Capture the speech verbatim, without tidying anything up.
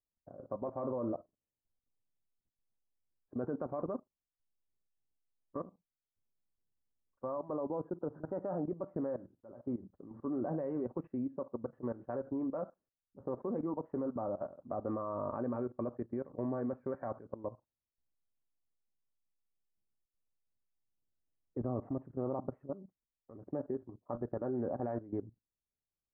طبقها فرض ولا لا؟ سمعت انت فرضه؟ ها؟ فهم لو بقوا ستة، بس احنا كده كده هنجيب باك شمال ده الاكيد. المفروض ان الاهلي هي- يخش يجيب صفقه باك شمال، مش عارف مين بقى. بس المفروض هيجيبوا باك شمال بعد بعد ما علي معلول خلاص يطير، هم هيمشوا يحيى عطية الله. ايه ده، في ماتش كده بيلعب باك شمال؟ انا سمعت اسمه، حد كان قال ان الاهلي عايز يجيبه.